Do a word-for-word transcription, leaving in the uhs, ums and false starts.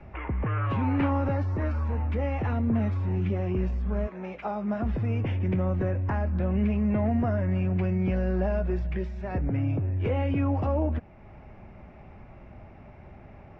You know that since the day I met you, yeah, you swept me off my feet. You know that I don't need no money when your love is beside me. Yeah, you open